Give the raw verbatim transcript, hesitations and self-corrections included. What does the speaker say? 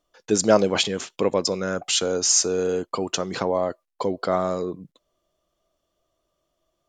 te zmiany właśnie wprowadzone przez coacha Michała Kołka